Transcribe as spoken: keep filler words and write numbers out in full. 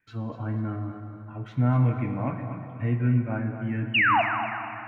so eine Ausnahme gemacht, eben weil wir die